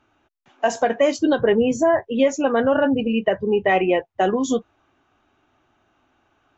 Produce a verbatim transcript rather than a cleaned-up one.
Es parteix d'una premissa i és la menor rendibilitat unitària de l'ús